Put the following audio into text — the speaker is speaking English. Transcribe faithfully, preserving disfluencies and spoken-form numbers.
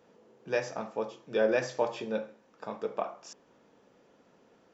less unfortu~ their less fortunate counterparts